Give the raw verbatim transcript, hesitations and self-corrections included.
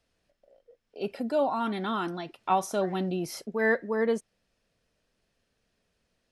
it could go on and on. Like also Wendy's, where, where does